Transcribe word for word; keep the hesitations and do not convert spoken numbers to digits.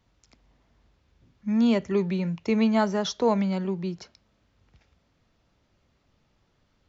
нет любим ты меня за что меня любить